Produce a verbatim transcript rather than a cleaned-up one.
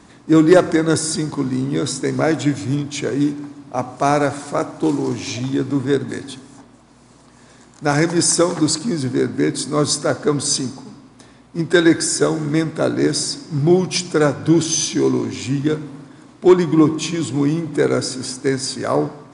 Eu li apenas cinco linhas, tem mais de vinte aí, a parafatologia do verbete. Na remissão dos quinze verbetes, nós destacamos cinco. Intelecção, mentalez, multitraduciologia, poliglotismo interassistencial,